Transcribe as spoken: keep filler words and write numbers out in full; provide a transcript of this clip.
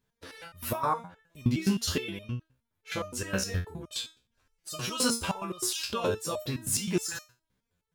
war in diesem Training schon sehr, sehr gut. Zum Schluss ist Paulus stolz auf den Sieges